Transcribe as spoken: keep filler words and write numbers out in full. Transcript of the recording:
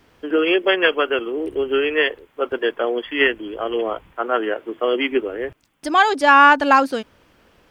လုံရေးပိုင်းနဲ့ပတ်သက်လို့လုံရေးနဲ့ပတ်သက်တဲ့တာဝန်ရှိတဲ့သူအားလုံးကဌာနတွေကသူဆောင်ရွက်ပြီးဖြစ်သွားတယ်ကျမတို့ကြားတလောက်ဆို